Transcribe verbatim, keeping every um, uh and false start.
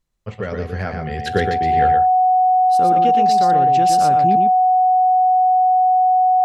Much, Bradley, for having me. It's great to be here. So to get things started, just uh, can you